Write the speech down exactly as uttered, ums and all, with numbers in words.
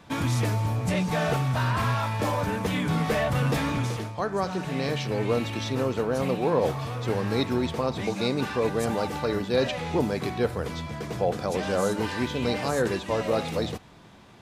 Hard Rock International runs casinos around the world, so a major responsible gaming program like Player's Edge will make a difference. Paul Pellizzari was recently hired as Hard Rock's vice